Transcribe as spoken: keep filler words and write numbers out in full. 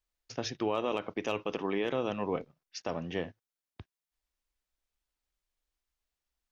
Està situada a la capital petroliera de Noruega, Stavanger.